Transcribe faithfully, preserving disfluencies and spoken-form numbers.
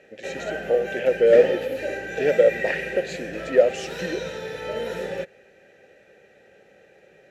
Det sidste år, det har været, et, det har været magtpartiet. De har haft styr